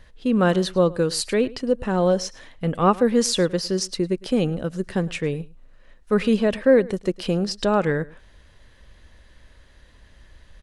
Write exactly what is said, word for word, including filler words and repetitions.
he might as well go straight to the palace and offer his services to the king of the country, for he had heard that the king's daughter